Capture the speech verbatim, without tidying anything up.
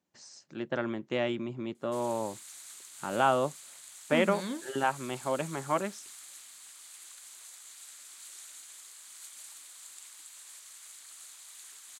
es literalmente ahí mismito al lado. Pero Ujú. las mejores, mejores,